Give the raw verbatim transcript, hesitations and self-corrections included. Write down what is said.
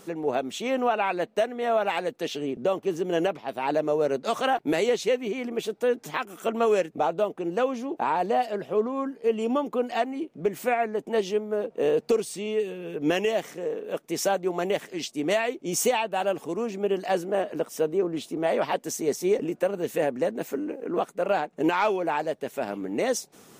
المهمشين ولا على التنمية ولا على التشغيل. دونك لازمنا نبحث على موارد أخرى، ما هيش هذه هي اللي مش تحقق الموارد. بعد دونك نلوجوا على الحلول اللي ممكن أن بالفعل تنجم ترسي مناخ اقتصادي ومناخ اجتماعي يساعد على الخروج من الأزمة الاقتصادية والاجتماعية وحتى السياسية اللي تردد فيها بلادنا في الوقت الراهن. نعول على تفهم الناس.